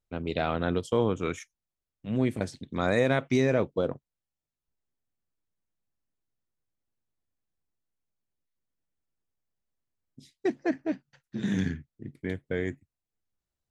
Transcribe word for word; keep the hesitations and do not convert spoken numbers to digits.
La miraban a los ojos, socio. Muy fácil. Madera, piedra o cuero. Y tiene espagueti.